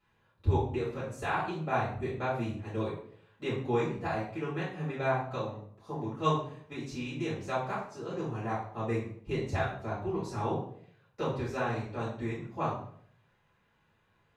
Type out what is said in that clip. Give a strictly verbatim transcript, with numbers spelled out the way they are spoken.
thuộc địa phận xã Yên Bài, huyện Ba Vì, Hà Nội. Điểm cuối tại ki lô mét hai mươi ba cộng không bốn không, vị trí điểm giao cắt giữa đường Hòa Lạc, Hòa Bình, Hiện Trạng và quốc lộ sáu. Tổng chiều dài toàn tuyến khoảng